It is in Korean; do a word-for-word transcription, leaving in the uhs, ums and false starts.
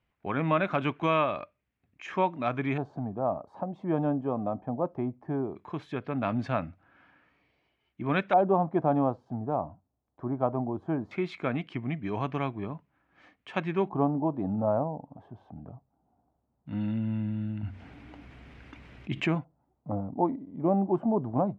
오랜만에 가족과 추억 나들이 했습니다. 삼십여 년 전 남편과 데이트 코스였던 남산. 이번에 딸도 함께 다녀왔습니다. 둘이 가던 곳을 세 시간이 기분이 묘하더라고요. 차디도 그런 곳 있나요? 하셨습니다. 음, 있죠. 네, 뭐 이런 곳은 뭐 누구나